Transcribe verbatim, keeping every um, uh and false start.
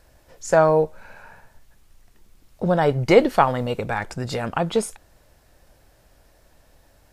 So when I did finally make it back to the gym, I've just